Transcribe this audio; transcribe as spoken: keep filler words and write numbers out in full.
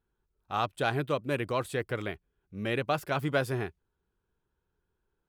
آپ چاہیں تو اپنے ریکارڈز چیک کر لیں۔ میرے پاس کافی پیسے ہیں۔